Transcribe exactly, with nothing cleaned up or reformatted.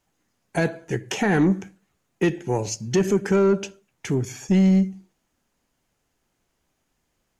At the camp it was difficult to see